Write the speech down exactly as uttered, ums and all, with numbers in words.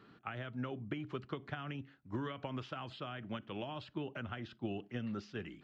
I have no beef with Cook County, grew up on the south side, went to law school and high school in the city.